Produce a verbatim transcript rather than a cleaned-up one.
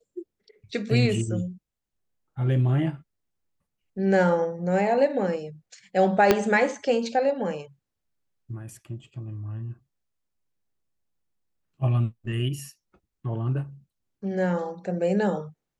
Tipo isso? Entendi. Alemanha? Não, não é a Alemanha. É um país mais quente que a Alemanha. Mais quente que a Alemanha. Holandês? Holanda? Não, também não.